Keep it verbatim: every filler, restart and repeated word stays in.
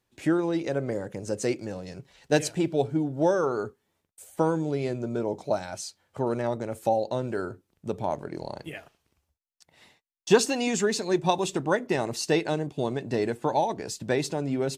purely in Americans, that's eight million. That's yeah. people who were firmly in the middle class who are now going to fall under the poverty line. Yeah. Just the News recently published a breakdown of state unemployment data for August based on the U S